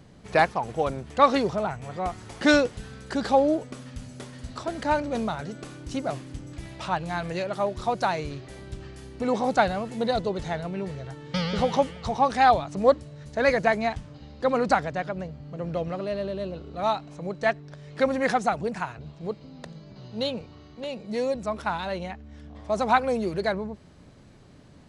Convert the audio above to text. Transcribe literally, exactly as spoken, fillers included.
แจ็คสองคนก็คืออยู่ข้างหลังแล้วก็คือคือเขาค่อนข้างจะเป็นหมาที่ที่แบบผ่านงานมาเยอะแล้วเขาเข้าใจไม่รู้เขาเข้าใจนะไม่ได้เอาตัวไปแทนเขาไม่รู้เหมือนกันนะคือเขาเขาเขาคล่องแคล่วอ่ะสมมติใช้เล่นกับแจ็คเนี้ยก็มารู้จักกับแจ็คกับหนึ่งมาดมๆแล้วก็เล่นเล่นเล่นแล้วก็สมมติแจ็คคือมันจะมีคำสั่งพื้นฐานสมมตินิ่งนิ่งยืนสองขาอะไรเงี้ยพอสักพักหนึ่งอยู่ด้วยกันปุ๊บ